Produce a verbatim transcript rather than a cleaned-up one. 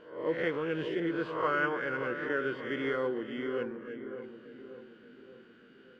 Okay, we're going to send you this file, and I'm going to share this video with you and, and